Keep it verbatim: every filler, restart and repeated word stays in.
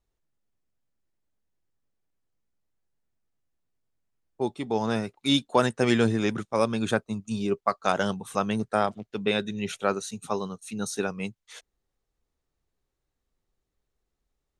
Pô, que bom, né? E quarenta milhões de libras, o Flamengo já tem dinheiro pra caramba. O Flamengo tá muito bem administrado, assim, falando financeiramente.